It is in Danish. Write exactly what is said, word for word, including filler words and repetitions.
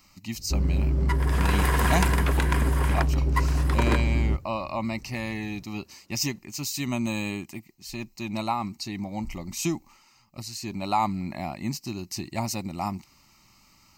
gift sig med, med en. Ja, ret sjovt. Øh, og, og man kan, du ved, jeg siger, så siger man, øh, sæt en alarm til i morgen klokken syv, og så siger den, alarmen er indstillet til, jeg har sat en alarm